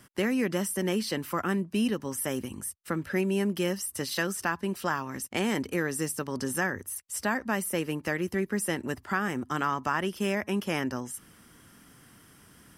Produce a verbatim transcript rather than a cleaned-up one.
They're your destination for unbeatable savings, from premium gifts to show-stopping flowers and irresistible desserts. Start by saving thirty-three percent with Prime on all body care and candles.